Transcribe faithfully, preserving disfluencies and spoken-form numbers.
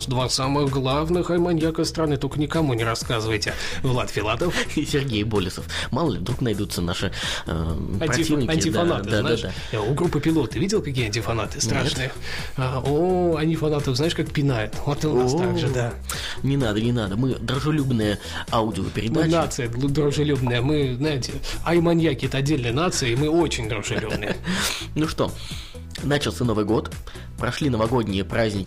Два самых главных айманьяка страны, только никому не рассказывайте. Влад Филатов и Сергей Болесов. Мало ли, вдруг найдутся наши э, противники. Антифанаты, да, знаешь. Да, да, да. У группы «Пилот» ты видел, какие антифанаты страшные? А, о, они фанатов, знаешь, как пинают. Вот и у нас так же, да. Не надо, не надо. Мы дружелюбная аудиопередача. Мы нация дружелюбная. Мы, знаете, айманьяки – это отдельная нация, и мы очень дружелюбные. Ну что, начался Новый год, прошли новогодние праздники